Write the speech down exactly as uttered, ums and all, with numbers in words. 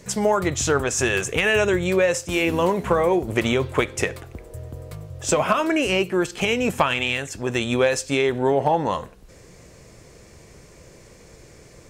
mortgage services, and another U S D A Loan Pro video quick tip. So how many acres can you finance with a U S D A rural home loan?